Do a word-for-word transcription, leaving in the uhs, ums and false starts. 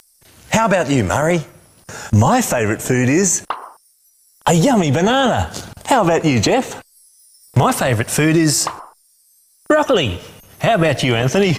How about you, Murray? My favourite food is a yummy banana. How about you, Jeff? My favourite food is broccoli. How about you, Anthony?